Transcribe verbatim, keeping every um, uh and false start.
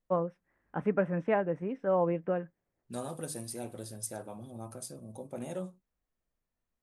Así presencial, decís, o virtual. No, no, presencial, presencial. Vamos a una casa de un compañero